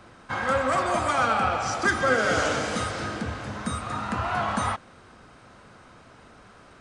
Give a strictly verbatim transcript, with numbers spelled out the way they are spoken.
Stupid.